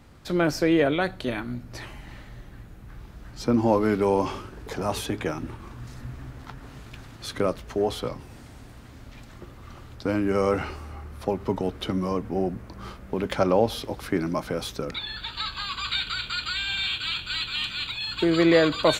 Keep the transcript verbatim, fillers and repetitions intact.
Som är så elak jämt. Sen har vi då klassikern. Skrattpåsen. Den gör folk på gott humör på både kalas och firmafester. Vi vill hjälpa